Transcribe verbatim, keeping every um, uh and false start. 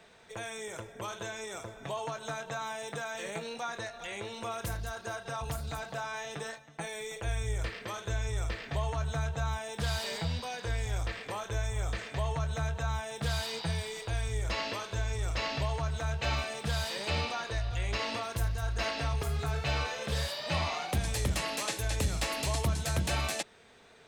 Hey, badai, ma walla dai dai, ing bade, ing bada da da da walla dai de. Hey, hey, badai, ma walla dai dai, ing badai, badai, ma walla dai dai. Hey, hey, badai, ma walla dai dai, ing bade, ing bada da da da walla dai de. Hey, badai, ma walla dai.